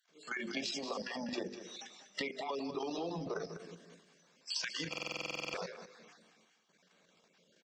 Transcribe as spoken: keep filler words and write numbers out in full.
brevísimamente que cuando un hombre se quita